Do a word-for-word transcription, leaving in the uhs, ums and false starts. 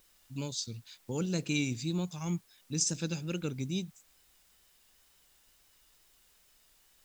ناصر، بقول لك ايه، في مطعم لسه فاتح برجر جديد.